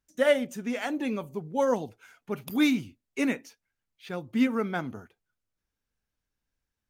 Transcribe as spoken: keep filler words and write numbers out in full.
day to the ending of the world, but we in it shall be remembered.